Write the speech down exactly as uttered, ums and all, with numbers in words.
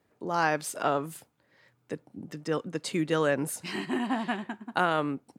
lives of the the, the two Dylans. um,